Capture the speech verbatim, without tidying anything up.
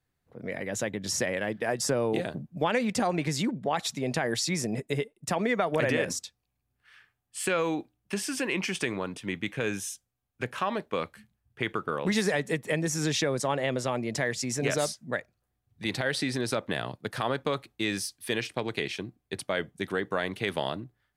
I mean, I guess I could just say it. I, I so yeah. Why don't you tell me, because you watched the entire season. Tell me about what I, I missed. So this is an interesting one to me because the comic book Paper Girls, which is, it, and this is a show. It's on Amazon. The entire season yes. is up, right? The entire season is up now. The comic book is finished publication. It's by the great Brian K. Vaughan.